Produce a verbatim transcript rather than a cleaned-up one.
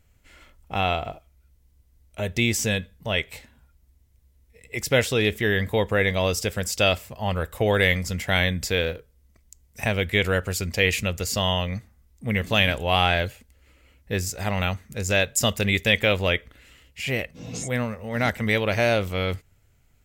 uh, a decent, like, especially if you're incorporating all this different stuff on recordings and trying to have a good representation of the song when you're playing it live. Is, I don't know, is that something you think of, like, shit, we don't, we're not going to be able to have a